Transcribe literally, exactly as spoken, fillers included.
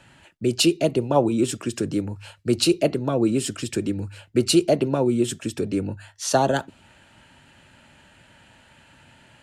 Mechi edema we Yesu Kristo demo. Mechi edema we Yesu Kristo demo. Mechi edema we Yesu Kristo demo. Sarah